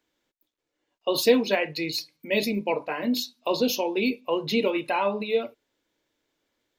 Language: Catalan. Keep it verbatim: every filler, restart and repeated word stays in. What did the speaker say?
Els seus èxits més importants els assolí al Giro d'Itàlia.